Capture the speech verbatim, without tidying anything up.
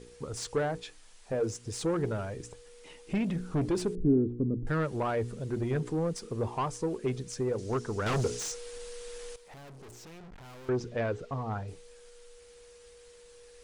a scratch has disorganized. He who disappears from apparent life under the influence of the hostile agency at work around us have the same powers as I.